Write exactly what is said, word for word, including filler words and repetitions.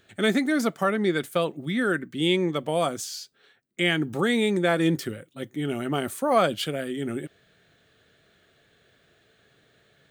And I think there was a part of me that felt weird being the boss and bringing that into it. Like, you know, am I a fraud? Should I, you know...